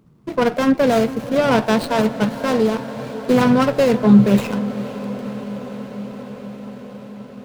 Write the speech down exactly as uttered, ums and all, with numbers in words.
Por tanto, la decisiva batalla de Farsalia y la muerte de Pompeyo.